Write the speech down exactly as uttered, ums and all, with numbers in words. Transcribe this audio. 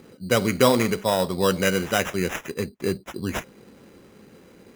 that we don't need to follow the word, and that it is actually a, it, it